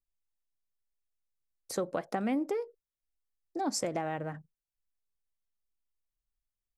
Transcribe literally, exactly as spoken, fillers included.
Supuestamente, no sé la verdad.